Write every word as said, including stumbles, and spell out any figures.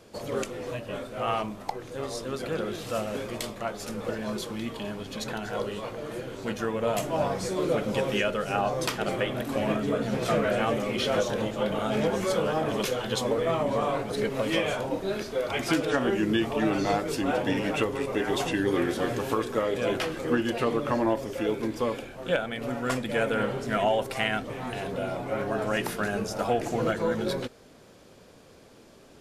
Thank you. Um, it was it was good. It was uh, we've been practicing through this week, and it was just kind of how we we drew it up. Um, we can get the other out to kind of bait in the corner and let him come down. The Nation has an equal line, so it was it just worked. It was a good play. It seems kind of unique. You and Matt seem to be each other's biggest cheerleaders. Like the first guys, yeah. They read each other coming off the field and stuff. Yeah, I mean we roomed together, you know, all of camp, and uh, we're great friends. The whole quarterback room is